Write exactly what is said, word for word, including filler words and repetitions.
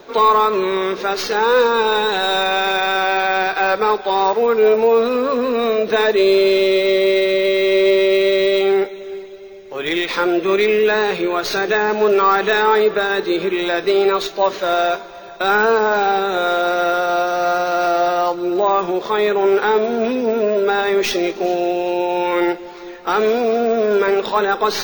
فساء مطر المنذرين قل الحمد لله وسلام على عباده الذين اصطفى الله خير أما يشركون أمن خلق